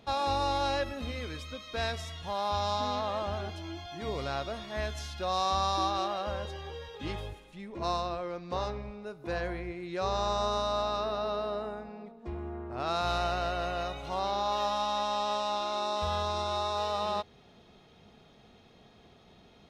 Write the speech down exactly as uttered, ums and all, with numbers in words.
And here is the best part, you'll have a head start if you are among the very young at heart.